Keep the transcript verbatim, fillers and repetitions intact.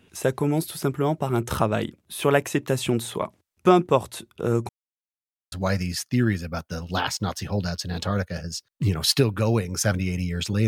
Ça commence tout simplement par un travail sur l'acceptation de soi. Peu importe. Euh, why these theories about the last Nazi holdouts in Antarctica is, you know, still going seventy, eighty years later.